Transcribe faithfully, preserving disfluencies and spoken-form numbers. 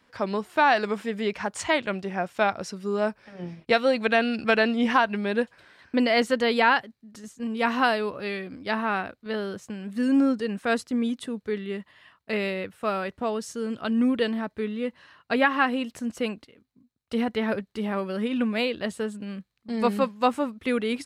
kommet før, eller hvorfor vi ikke har talt om det her før, og så videre. Mm. Jeg ved ikke, hvordan, hvordan I har det med det. Men altså, da jeg, sådan, jeg har jo øh, jeg har været sådan, vidnet den første MeToo-bølge øh, for et par år siden, og nu den her bølge. Og jeg har hele tiden tænkt, det her, det har, det har jo været helt normalt. Altså sådan, mm. hvorfor, hvorfor blev det ikke